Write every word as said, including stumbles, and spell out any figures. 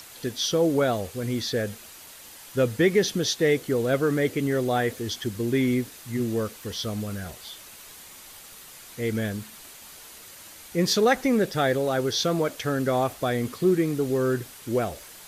did so well when he said, "The biggest mistake you'll ever make in your life is to believe you work for someone else." Amen. In selecting the title, I was somewhat turned off by including the word wealth.